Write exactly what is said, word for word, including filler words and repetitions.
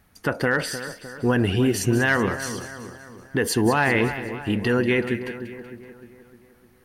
stutters when he is nervous. That's why he delegated